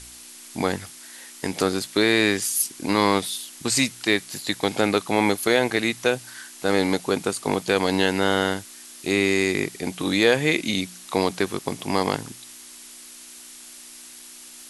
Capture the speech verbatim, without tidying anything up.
Bueno, entonces pues nos, pues sí, te, te estoy contando cómo me fue, Angelita. También me cuentas cómo te va mañana eh, en tu viaje y cómo te fue con tu mamá.